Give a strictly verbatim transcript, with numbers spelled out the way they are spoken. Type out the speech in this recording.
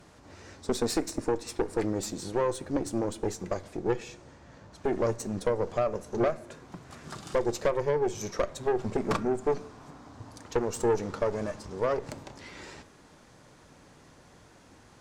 So it's a sixty forty split for the rear seats as well, so you can make some more space in the back if you wish. It's boot lighting and twelve volt power to the left. Luggage cover here is retractable, completely removable. General storage and cargo net to the right.